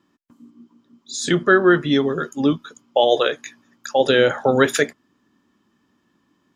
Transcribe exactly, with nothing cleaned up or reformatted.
Super reviewer Luke Baldek called it a horrific.